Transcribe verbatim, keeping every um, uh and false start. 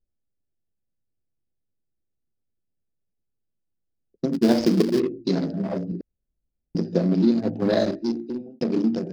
أنتِ نفسِك بتقولي يعني أنا قصدي أنتِ بتعمليها بناءً إيه إيه المنتج اللي أنتِ